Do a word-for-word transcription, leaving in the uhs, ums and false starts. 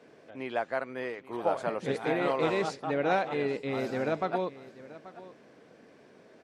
ni la carne cruda. O sea, los eres, eres, de verdad, eh, eh, de verdad, Paco...